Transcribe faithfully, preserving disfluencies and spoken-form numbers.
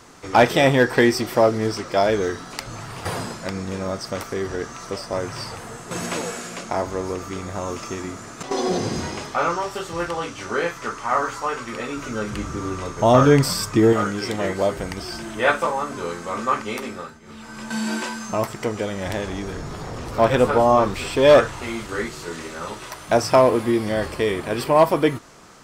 I can't hear Crazy Frog music either. And, you know, that's my favorite, besides Avril Lavigne, Hello Kitty. I don't know if there's a way to, like, drift or power slide or do anything like you do in, like, the All I'm doing is steering and using my weapons. Yeah, that's all I'm doing, but I'm not gaining on you. I don't think I'm getting ahead either. I'll hit a bomb, shit! Arcade racer, you know? That's how it would be in the arcade. I just went off a big